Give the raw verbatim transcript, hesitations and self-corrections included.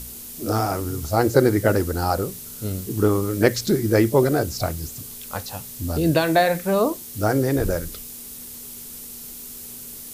Songs అన్ని record అయిపోయినాయి ఆరు. ఇప్పుడు నెక్స్ట్ ఇది అయిపోగానే అది స్టార్ట్ చేస్తాం. అచ్చా, దాని డైరెక్టర్? దాన్ని నేనే డైరెక్టర్.